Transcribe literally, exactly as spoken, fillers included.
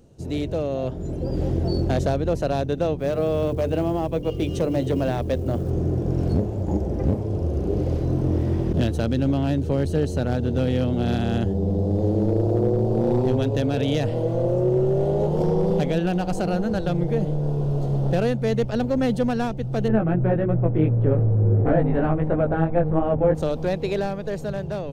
Dito, ah, sabi daw sarado daw, pero pwede naman makapagpa-picture, medyo malapit, no? Yan, sabi ng mga enforcers, sarado daw yung uh, yung Monte Maria. Tagal na nakasara nun, alam ko eh. Pero yun, pwede, alam ko medyo malapit pa din naman, pwede magpa-picture. Alright, dito na kami sa Batangas mga board. So twenty kilometers na lang daw.